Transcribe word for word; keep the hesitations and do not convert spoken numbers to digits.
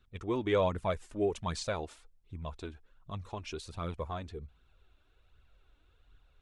"It will be odd if I thwart myself," he muttered, unconscious that I was behind him.